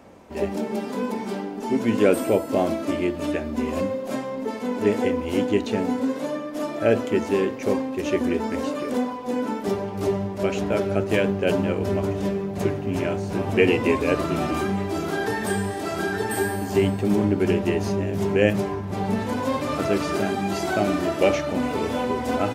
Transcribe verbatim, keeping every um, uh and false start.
Bu güzel toplantıyı düzenleyen ve emeği geçen herkese çok teşekkür etmek istiyorum. Başta Katiyat Derneği olmak üzere Türk Dünyası Belediyeler Birliği, Zeytinburnu Belediyesi ve Kazakistan İstanbul Başkonsolosluğu'na